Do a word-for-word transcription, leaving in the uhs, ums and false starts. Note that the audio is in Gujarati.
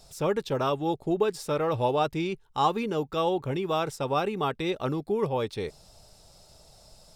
સઢ ચઢાવવો ખૂબ જ સરળ હોવાથી આવી નૌકાઓ ઘણીવાર સવારી માટે અનુકૂળ હોય છે.